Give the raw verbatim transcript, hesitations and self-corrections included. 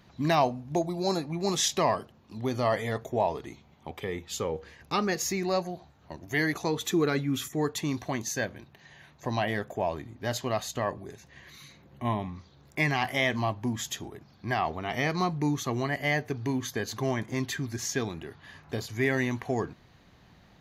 Now, but we want to we want to start with our air quality. Okay, so I'm at sea level, or very close to it. I use fourteen point seven for my air quality. That's what I start with. Um, and I add my boost to it. Now, when I add my boost, I want to add the boost that's going into the cylinder. That's very important.